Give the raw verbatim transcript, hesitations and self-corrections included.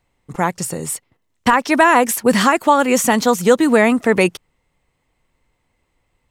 practices. Pack your bags with high-quality essentials you'll be wearing for vacation.